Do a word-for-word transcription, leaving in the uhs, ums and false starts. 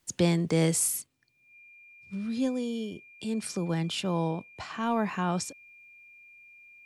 It's been this really influential powerhouse